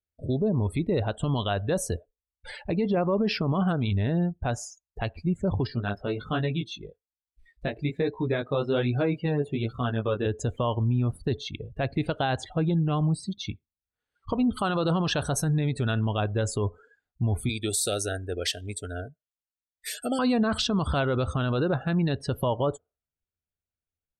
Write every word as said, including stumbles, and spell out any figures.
خوبه، مفیده، حتی مقدسه. اگه جواب شما همینه، پس تکلیف خشونت‌های خانگی چیه؟ تکلیف کودک آزاری هایی که توی خانواده اتفاق میفته چیه؟ تکلیف قتل های ناموسی چی؟ خب این خانواده ها مشخصا نمیتونن مقدس و مفید و سازنده باشن، میتونن؟ اما آیا نقش مخرب خانواده به همین اتفاقات